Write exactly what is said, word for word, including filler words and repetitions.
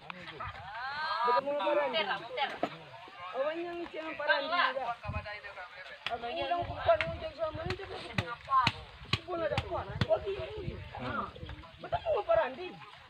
Bagaimana mo parang? Awan yang siya ng parang dito. Ano yung kukuha yung dyan sa mga dyan sa mga? Kukuha na dyan. Wag yung dyan. Ba't ako nga parang dito?